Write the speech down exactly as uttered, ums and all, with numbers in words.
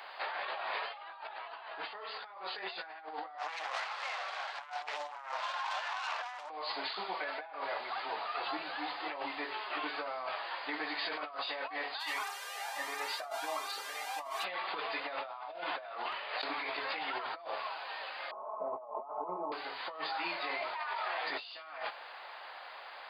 The first conversation I had with Rock was the Superman battle that we threw. Because we, we, you know, we did, it was uh, the Music Seminar Championship, and then they stopped doing it, so me and Clark Kent put together our own battle so we could continue to go. Uh, Rock Ruler was the first D J to shine.